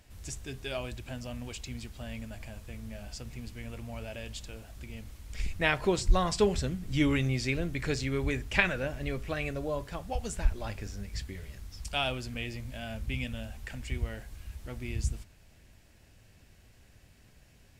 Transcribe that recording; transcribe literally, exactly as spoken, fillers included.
just it, it always depends on which teams you're playing and that kind of thing. Uh, some teams bring a little more of that edge to the game. Now, of course, last autumn you were in New Zealand because you were with Canada and you were playing in the World Cup. What was that like as an experience? Uh, it was amazing. Uh, being in a country where rugby is the